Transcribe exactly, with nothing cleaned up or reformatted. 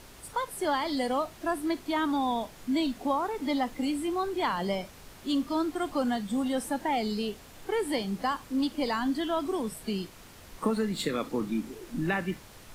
Spazio Ellero trasmettiamo Nel cuore della crisi mondiale. Incontro con Giulio Sapelli. Presenta Michelangelo Agrusti. Cosa diceva Paul Guy? La differenza